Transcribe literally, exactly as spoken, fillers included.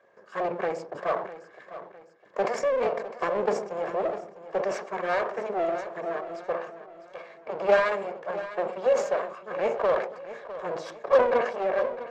gaan die prys ontvang. Dit is nie net wanbestuur nie, dit is verraad vir die mense van Johannesburg. Die D A het 'n bewese rekord van skoonregering